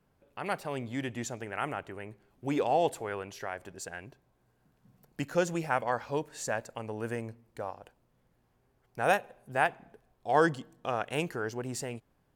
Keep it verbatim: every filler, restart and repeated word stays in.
I'm not telling you to do something that I'm not doing. We all toil and strive to this end because we have our hope set on the living God. Now that, that argue, uh, anchors what he's saying.